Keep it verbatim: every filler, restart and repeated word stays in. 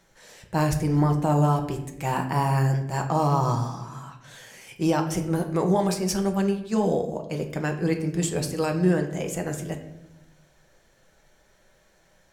Päästin matalaa, pitkää ääntä, aa. Ja sitten mä, mä huomasin sanovani joo, eli mä yritin pysyä sillain myönteisenä sille